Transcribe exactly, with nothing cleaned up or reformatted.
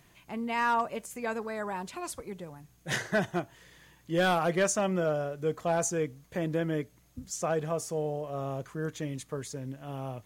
and now it's the other way around. Tell us what you're doing. Yeah, I guess I'm the, the classic pandemic side hustle uh, career change person. Uh,